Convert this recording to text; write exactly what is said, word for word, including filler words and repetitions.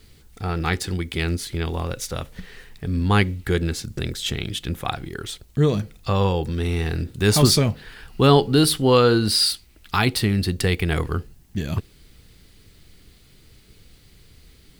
uh, nights and weekends, you know, a lot of that stuff. And my goodness, things changed in five years. Really? Oh, man. This How was, so? Well, this was, iTunes had taken over. Yeah.